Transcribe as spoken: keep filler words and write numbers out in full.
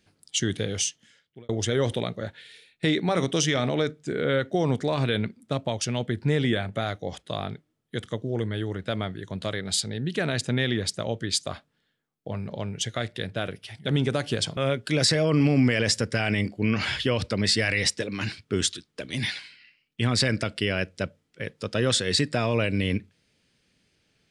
syytä, jos tulee uusia johtolankoja. Hei Marko, tosiaan olet koonnut Lahden tapauksen opit neljään pääkohtaan, jotka kuulimme juuri tämän viikon tarinassa. Niin mikä näistä neljästä opista on, on se kaikkein tärkein ja minkä takia se on? Kyllä se on mun mielestä tämä niin kuin johtamisjärjestelmän pystyttäminen. Ihan sen takia, että, että jos ei sitä ole, niin